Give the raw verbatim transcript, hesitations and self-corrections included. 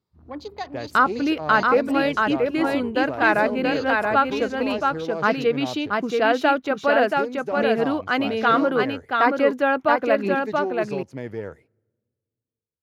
आपली आतेभयण इतली सुंदर कारागिरी रचपाक शकली हाचे विशीं खुशाल जावचे परस नेहरू आनी कामरू ताचेर जळपाक लागलीं.